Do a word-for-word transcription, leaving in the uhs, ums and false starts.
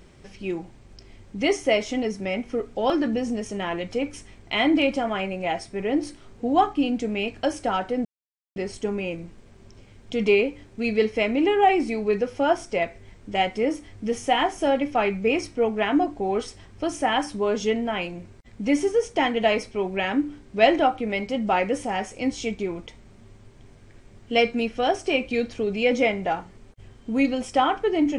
you. This session is meant for all the business analytics and data mining aspirants who are keen to make a start in this domain. Today, we will familiarize you with the first step, that is the S A S Certified Base Programmer course for S A S version nine. This is a standardized program well documented by the S A S Institute. Let me first take you through the agenda. We will start with introduction